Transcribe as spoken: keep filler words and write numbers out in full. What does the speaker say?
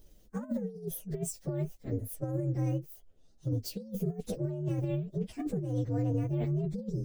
All the leaves burst forth from the swollen buds, and the trees looked at one another and complimented one another on their beauty.